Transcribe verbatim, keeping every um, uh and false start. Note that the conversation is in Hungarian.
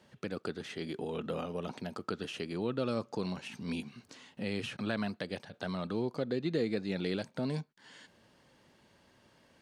például a közösségi oldal, valakinek a közösségi oldala, akkor most mi? És lementegethetem a dolgokat, de egy ideig ez ilyen lélektani,